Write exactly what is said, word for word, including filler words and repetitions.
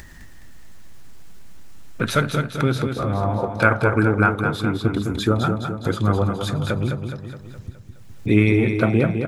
Exacto, puedes uh, optar por ruido blanco si eso te funciona, es una buena opción también. Y también